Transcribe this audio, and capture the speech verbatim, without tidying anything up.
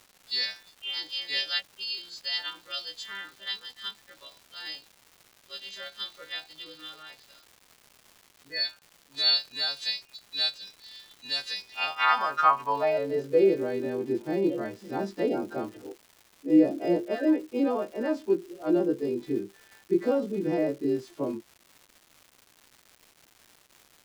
Yeah. And, and yeah. they like to use that umbrella term, but I'm uncomfortable. Like, what does your comfort have to do with my life, though? Yeah. Not, nothing. Nothing. Nothing. I, I'm uncomfortable laying in this bed right now with this pain crisis. I stay uncomfortable. Yeah, and, and you know, and that's what another thing too, because we've had this from